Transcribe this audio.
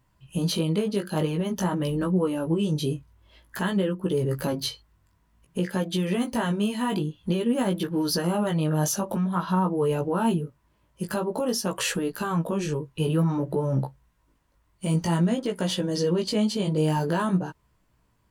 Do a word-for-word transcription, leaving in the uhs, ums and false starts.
Enkyende egi ekareeba entaama eine obwoya bwingi kandi erikureebeka gye. Ekagirira entaama ihari reero yagibuuza yaaba neebaasa kumuhaho aha bwoya bwayo, ekabukoresa kushweka aha nkojo eri omu mugongo. Entaama egi ekashemezibwa eki enkyende yaagamba